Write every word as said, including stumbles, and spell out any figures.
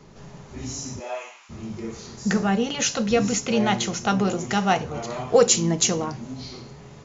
Говорили, чтоб я быстрее начал с тобой разговаривать. Очень начала.